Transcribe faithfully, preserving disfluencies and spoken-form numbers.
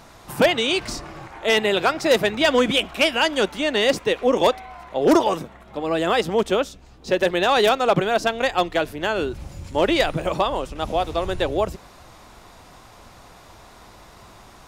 Fénix en el gank se defendía muy bien. ¡Qué daño tiene este Urgot! O Urgot, como lo llamáis muchos. Se terminaba llevando la primera sangre, aunque al final moría. Pero vamos, una jugada totalmente worth it.